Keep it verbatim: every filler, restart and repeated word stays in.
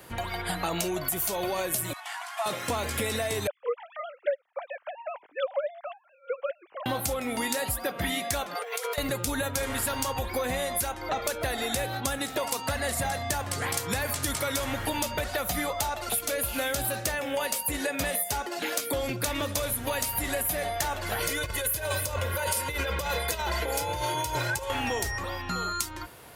Amudi Fawazi Pakpakela ila my phone we let's the pick up and the kula baby some maboko hands up apatali let money toka kana shut up life to kalomu kuma better feel up space na rest time watch till a mess up kon kama goes watch till a set up you yourself up catch in the back up oh